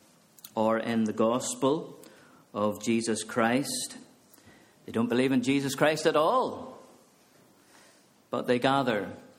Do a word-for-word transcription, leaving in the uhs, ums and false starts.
or in the gospel of Jesus Christ. They don't believe in Jesus Christ at all. But they gather